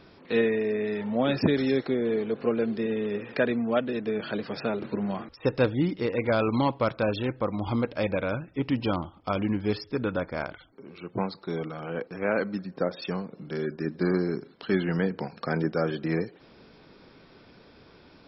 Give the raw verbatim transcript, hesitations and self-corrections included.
est moins sérieux que le problème de Karim Wade et de Khalifa Sall pour moi. Cet avis est également partagé par Mohamed Aïdara, étudiant à l'université de Dakar. Je pense que la ré- réhabilitation des, des deux présumés, bon, candidats je dirais,